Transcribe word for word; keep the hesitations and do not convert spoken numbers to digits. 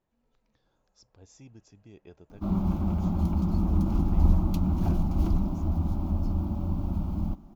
Спасибо тебе, это так интересно.